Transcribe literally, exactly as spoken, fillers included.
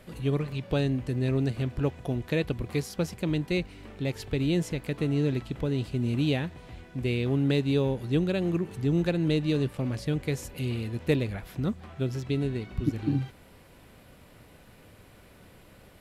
yo creo que aquí pueden tener un ejemplo concreto, porque es básicamente la experiencia que ha tenido el equipo de ingeniería de un medio, de un gran grupo, de un gran medio de información que es eh, de Telegraph, ¿no? Entonces viene de, pues, del,